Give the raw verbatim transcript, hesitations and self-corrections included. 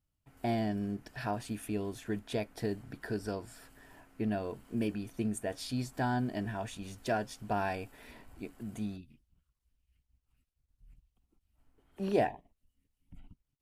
and how she feels rejected because of, you know, maybe things that she's done, and how she's judged by y- the, yeah,